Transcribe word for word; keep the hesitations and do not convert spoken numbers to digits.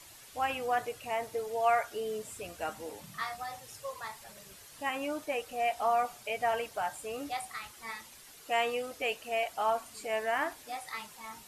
Why you want to come to work in Singapore? I want to support my family. Can you take care of elderly person? Yes, I can. Can you take care of children? Yes, I can.